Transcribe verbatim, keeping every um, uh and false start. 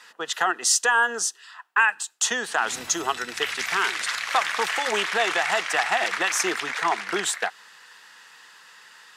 which currently stands at two thousand two hundred and fifty pounds. But before we play the head-to-head, let's see if we can't boost that.